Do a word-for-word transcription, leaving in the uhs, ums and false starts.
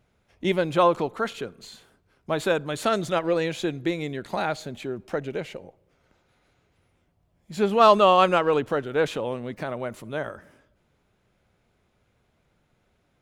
Evangelical Christians might said, my son's not really interested in being in your class since you're prejudicial. He says, well, no, I'm not really prejudicial, and we kind of went from there.